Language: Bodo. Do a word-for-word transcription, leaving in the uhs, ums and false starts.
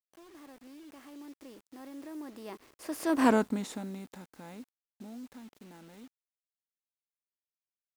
भारतनि गाहाय मन्त्रि नरेन्द्र मदिया स्वच्छ भारत मिशननि थाखाय मुं थांखिनानै